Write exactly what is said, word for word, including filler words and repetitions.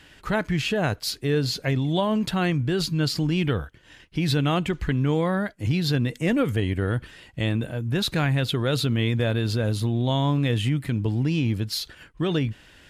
Crapuchettes is a longtime business leader. He's an entrepreneur. He's an innovator. And uh, this guy has a resume that is as long as you can believe. It's really